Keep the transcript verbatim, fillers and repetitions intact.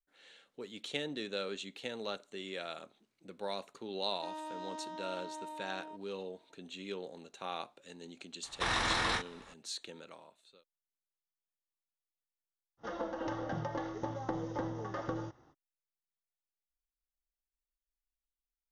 What you can do though is you can let the uh, the broth cool off, and once it does, the fat will congeal on the top, and then you can just take a spoon and skim it off. So.